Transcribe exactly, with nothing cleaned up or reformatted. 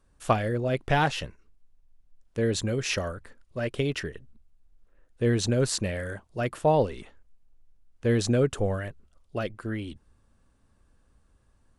fire like passion. There is no shark like hatred. There is no snare like folly. There is no torrent like greed.